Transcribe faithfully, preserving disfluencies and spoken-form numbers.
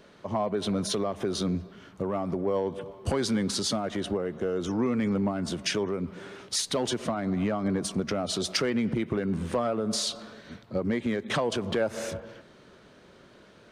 Wahhabism and Salafism around the world, poisoning societies where it goes, ruining the minds of children, stultifying the young in its madrasas, training people in violence, uh, making a cult of death,